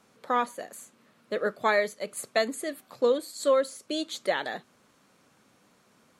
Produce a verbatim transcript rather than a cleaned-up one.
process that requires expensive closed-source speech data